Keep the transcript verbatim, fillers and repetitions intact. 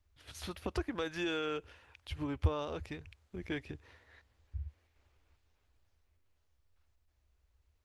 C'est pas toi qui m'a dit euh, tu pourrais pas. Ok, ok, ok.